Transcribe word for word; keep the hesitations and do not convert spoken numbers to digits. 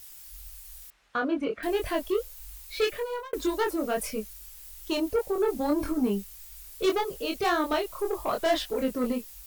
আমি যেখানে থাকি সেখানে আমার যোগাযোগ আছে, কিন্তু কোনো বন্ধু নেই এবং এটা আমায় খুব হতাশ করে তোলে।